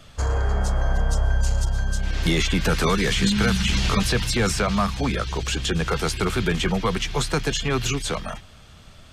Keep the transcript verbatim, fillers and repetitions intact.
Jeśli ta teoria się sprawdzi, koncepcja zamachu jako przyczyny katastrofy będzie mogła być ostatecznie odrzucona.